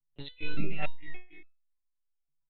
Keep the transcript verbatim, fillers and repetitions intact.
is feeling happier.